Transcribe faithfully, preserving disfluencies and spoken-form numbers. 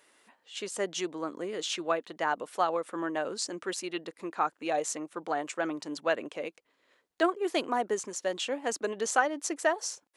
she said jubilantly as she wiped a dab of flour from her nose and proceeded to concoct the icing for Blanche Remington's wedding cake. "Don't you think my business venture has been a decided success?"